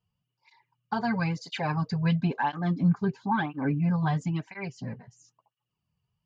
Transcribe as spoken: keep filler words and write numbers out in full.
Other ways to travel to Whidbey Island include flying or utilizing a ferry service.